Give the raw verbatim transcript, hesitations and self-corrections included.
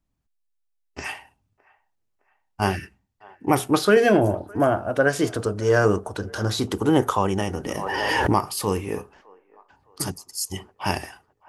はい。まあ、まあ、それでも、まあ、新しい人と出会うことに楽しいってことには変わりないので、まあ、そういう感じですね。はい。